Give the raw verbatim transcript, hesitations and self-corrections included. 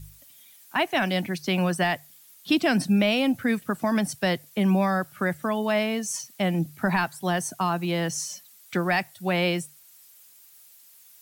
I found interesting was that ketones may improve performance, but in more peripheral ways and perhaps less obvious direct ways.